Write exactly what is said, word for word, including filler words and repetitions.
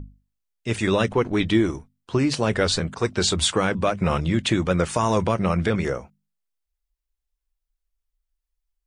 If you like what we do, please like us and click the subscribe button on YouTube and the follow button on Vimeo.